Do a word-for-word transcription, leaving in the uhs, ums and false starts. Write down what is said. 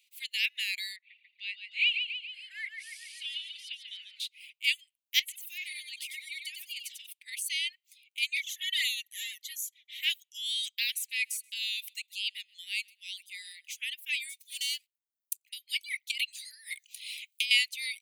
for that matter, but they hurt so, so much. And as a fighter, like, you're, you're definitely a tough person, and you're trying to uh, just have all aspects of the game in mind while you're trying to fight your opponent. But when you're getting hurt, and you're